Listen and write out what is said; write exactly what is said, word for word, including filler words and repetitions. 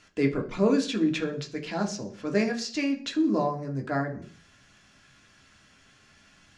They propose to return to the castle, for they have stayed too long in the garden.